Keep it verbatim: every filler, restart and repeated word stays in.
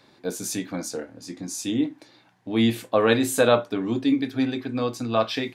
as a sequencer. As you can see, we've already set up the routing between Liquid Notes and Logic.